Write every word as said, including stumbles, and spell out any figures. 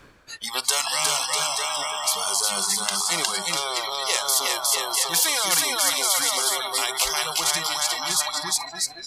You was done wrong. Anyway, uh, yeah, so, so, so, you see all the ingredients, I kind of wish they did this.